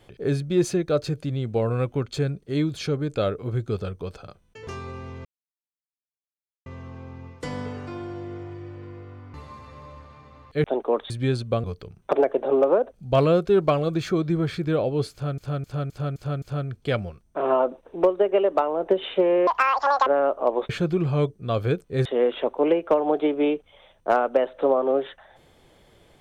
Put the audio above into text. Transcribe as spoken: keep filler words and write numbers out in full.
এসবিএসের কাছে তিনি বর্ণনা করছেন এই উৎসবে তার অভিজ্ঞতার কথা। আপনাকে ধন্যবাদ। বালারাতের বাংলাদেশি অধিবাসীদের অবস্থান থান থান থান থান থান কেমন বলতে গেলে বাংলাদেশে এরশাদুল হক নাভেদ সকলেই কর্মজীবী ব্যস্ত মানুষ।